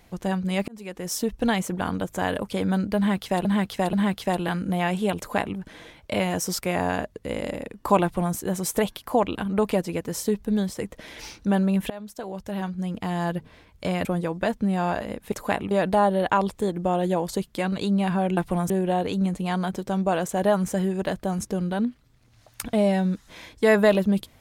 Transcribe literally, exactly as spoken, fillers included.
återhämtning. Jag kan tycka att det är supernice ibland att så här, okej, okay, men den här kvällen, den här kvällen, den här kvällen när jag är helt själv eh, så ska jag eh, kolla på någon, alltså sträckkolla. Då kan jag tycka att det är supermysigt. Men min främsta återhämtning är eh, från jobbet när jag är för själv. Jag, där är det alltid bara jag och cykeln. Inga hörlar på någon lurar, ingenting annat, utan bara så här, rensa huvudet den stunden. Eh, jag är väldigt mycket